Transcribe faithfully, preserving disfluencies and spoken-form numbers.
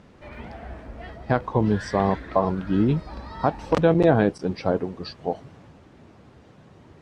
Herr Kommissar Barnier hat von der Mehrheitsentscheidung gesprochen.